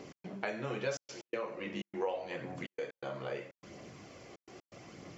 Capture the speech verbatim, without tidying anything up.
I don't know, it just felt really wrong and weird. I'm like,